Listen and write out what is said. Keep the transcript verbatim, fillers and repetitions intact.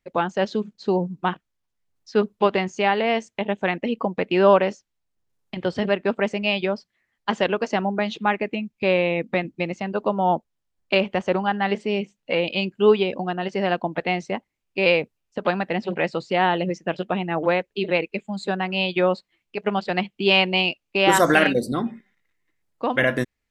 que puedan ser sus, sus, más, sus potenciales eh, referentes y competidores, entonces ver qué ofrecen ellos, hacer lo que se llama un benchmarking, que ven- viene siendo como este, hacer un análisis, eh, e incluye un análisis de la competencia, que se pueden meter en sus redes sociales, visitar su página web y ver qué funcionan ellos, qué promociones tienen, qué Incluso hacen, hablarles, ¿no? Ver cómo. atención.